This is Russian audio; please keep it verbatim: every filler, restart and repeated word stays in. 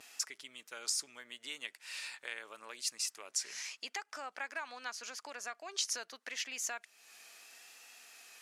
с какими-то суммами денег в аналогичной ситуации. Итак, программа у нас уже скоро закончится. Тут пришли сообщения.